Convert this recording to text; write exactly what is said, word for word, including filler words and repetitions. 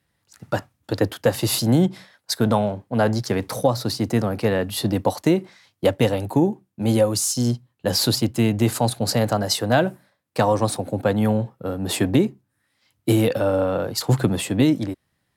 c'était pas peut-être tout à fait fini, parce que dans, on a dit qu'il y avait trois sociétés dans lesquelles elle a dû se déporter. Il y a Perenco, mais il y a aussi la société Défense Conseil International, qui a rejoint son compagnon, euh, Monsieur B. Et euh, il se trouve que Monsieur B, il est